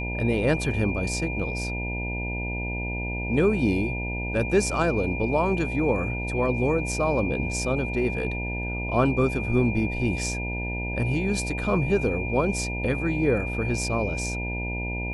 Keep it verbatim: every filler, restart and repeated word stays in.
and they answered him by signals. Know ye that this island belonged of yore to our Lord Solomon, son of David, on both of whom be peace, and he used to come hither once every year for his solace.